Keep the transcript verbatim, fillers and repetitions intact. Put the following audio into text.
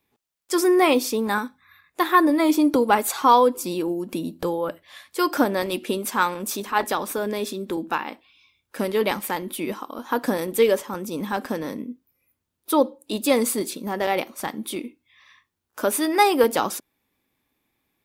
就是内心啊，但他的内心独白超级无敌多诶，就可能你平常其他角色内心独白可能就两三句好了，他可能这个场景他可能做一件事情他大概两三句，可是那个角色